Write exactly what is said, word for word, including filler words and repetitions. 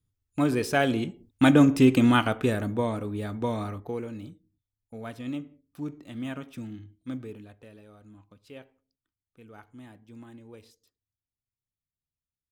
Moses Ali ma dong tye ki mwaka pyera aboro wiye aboro kulo ni owacho ni pud emito cung me bedo latelo i ot moko cik pi lwak me Adjumani West.